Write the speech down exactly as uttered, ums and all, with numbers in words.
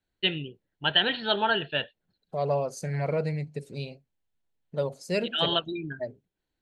تمني ما تعملش زي المره اللي فاتت. خلاص المرة دي متفقين، لو خسرت يلا بينا.